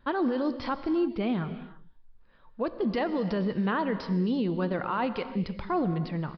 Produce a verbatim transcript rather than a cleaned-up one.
on a little tuppenny dam. What the devil does it matter to me whether I get into Parliament or not?